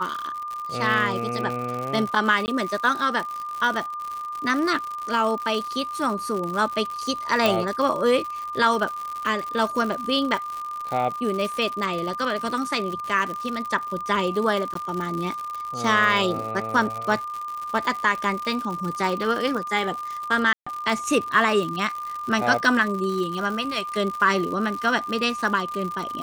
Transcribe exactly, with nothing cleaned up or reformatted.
กว่า อืใช่ ก็จะแบบเป็นม ประมาณนี้ เหมือนจะต้องเอาแบบ เอาแบบน้ำหนักเราไปคิด ส่วนสูงเราไปคิด อะไรอยค่ารงัเงี้ย แบ ล้วก็บอก เฮ้ย เราแบบ อ่า เราควรแบบวิ่งแบบครับ อยู่ในเฟสไหน แล้วก็แบบก็ต้องใส่นาฬิกาแบบที่มันจับหัวใจด้วย อะไรแบบประมาณเนี้ย อ๋ใช่ วัดความ อ วัด วัดอัตราการเต้นของหัวใจด้วยว่า เฮ้ย หัวใจแบบประมาณ แปดสิบ อะไรอย่างเงี้ย มันก็ครับ กำลังดี อย่างเงี้ย มันไม่เหนื่อยเกินไป หรือว่ามันก็แบบไม่ได้สบายเกินไป อย่างเงี้ย